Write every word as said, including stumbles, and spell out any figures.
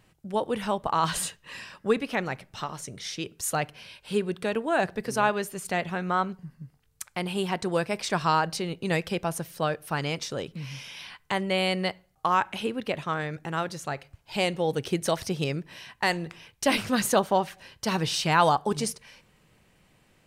what would help us, we became like passing ships. Like he would go to work because yeah. I was the stay-at-home mum mm-hmm. and he had to work extra hard to, you know, keep us afloat financially. Mm-hmm. And then I, he would get home and I would just like handball the kids off to him and take myself off to have a shower or just